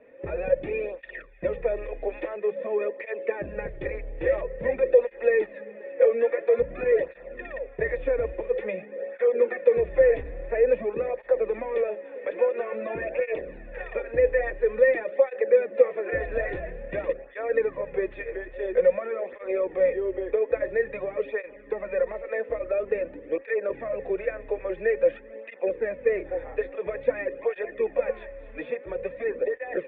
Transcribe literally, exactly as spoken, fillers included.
Aladdin, eu estou no comando, sou eu quem tá na street. Yo, nunca tô no place, eu nunca tô no place. Nigga shut up about me, eu nunca tô no face. Saí no jornal por causa da mola, mas meu nome não é esse. Planeta é assembleia, fuck it, eu tô a fazer as leis. Yo, yo nigga com bitch, eu não mando não falo eu bem. Dou gás neles, digo ao cheiro. Tô a fazer a massa, nem falo de al dente. No treino eu falo coreano com meus niggas, tipo um sensei. Deixa-te levar chai, depois é que tu bates. Legítima defesa.